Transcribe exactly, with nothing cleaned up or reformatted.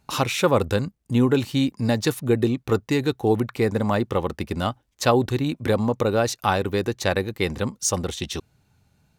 ഹർഷവർദ്ധൻ ന്യൂഡൽഹി നജഫ്ഗഡിൽ പ്രത്യേക കോവിഡ് കേന്ദ്രമായി പ്രവർത്തിക്കുന്ന ചൗധരി ബ്രഹ്മപ്രകാശ് ആയുർവേദ ചരക കേന്ദ്രം സന്ദർശിച്ചു.